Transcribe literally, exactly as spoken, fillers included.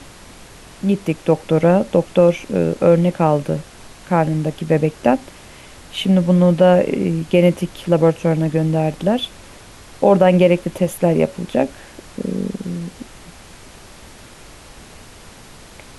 Gittik doktora. Doktor e, örnek aldı karnındaki bebekten. Şimdi bunu da e, genetik laboratuvarına gönderdiler. Oradan gerekli testler yapılacak. E,